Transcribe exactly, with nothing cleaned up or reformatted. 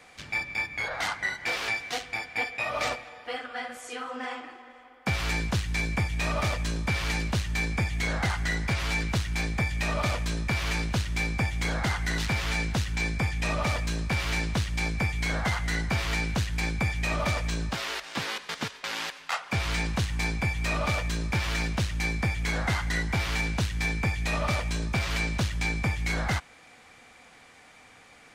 Perversione.